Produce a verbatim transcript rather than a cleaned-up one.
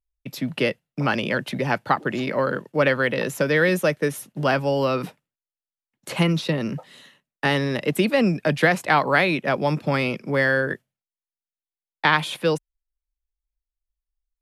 to get money or to have property or whatever it is. So there is like this level of tension. And it's even addressed outright at one point where Ash feels